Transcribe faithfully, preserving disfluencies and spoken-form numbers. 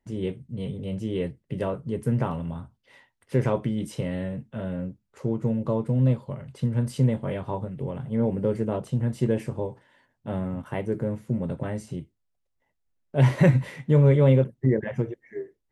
也年年纪也比较也增长了嘛，至少比以前嗯初中、高中那会儿青春期那会儿要好很多了。因为我们都知道青春期的时候，嗯，孩子跟父母的关系，用个用一个词语来说就是。